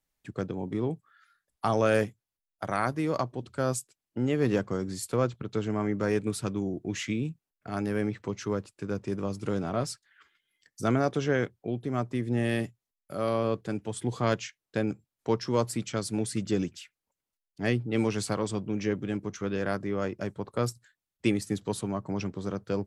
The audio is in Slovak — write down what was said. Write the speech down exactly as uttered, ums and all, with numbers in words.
ťukať do mobilu, ale rádio a podcast nevedia ako existovať, pretože mám iba jednu sadu uší a neviem ich počúvať teda tie dva zdroje naraz. Znamená to, že ultimatívne uh, ten poslucháč ten počúvací čas musí deliť. Hej? Nemôže sa rozhodnúť, že budem počúvať aj rádio, aj, aj podcast, tým istým spôsobom, ako môžem pozerať telku.